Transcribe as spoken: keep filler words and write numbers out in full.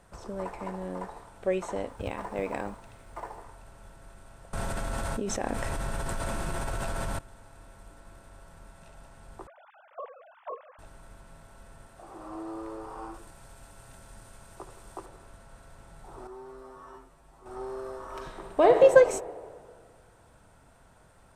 So like kind of brace it. Yeah, there we go. You suck. What if he's like